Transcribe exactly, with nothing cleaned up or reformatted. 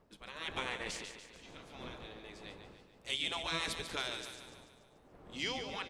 But I ain't buying that shit. You gonna phone out there the next day. And you know why? It's because you want